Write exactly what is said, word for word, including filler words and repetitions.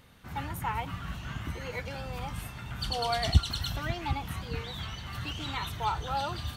from the side. So we are doing this for three minutes here, keeping that squat low.